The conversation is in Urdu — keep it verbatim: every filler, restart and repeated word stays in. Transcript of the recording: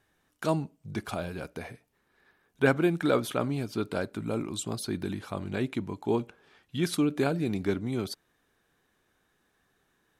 کم دکھایا جاتا ہے۔ رہبر انقلاب اسلامی حضرت آیت اللہ العظمیٰ سید علی خامنہ ای کے بقول یہ صورتحال یعنی گرمیوں